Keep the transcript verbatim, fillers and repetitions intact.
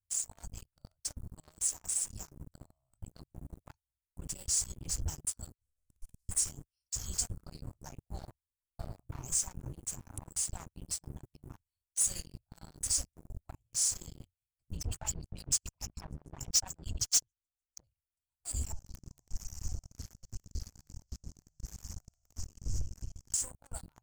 说那个整个小西洋的那个博物馆，我觉得是也是蛮特别。之前就是郑和有来过呃马来西亚马六甲，然后去到槟城那边嘛，所以呃这些博物馆也是你可以在里面去看看我们马来西亚的历史。对，那你还有说过了嘛？